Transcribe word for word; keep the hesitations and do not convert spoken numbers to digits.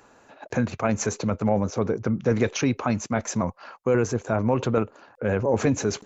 penalty point system at the moment, so the, the, they'll get three points maximum. Whereas if they have multiple uh, offences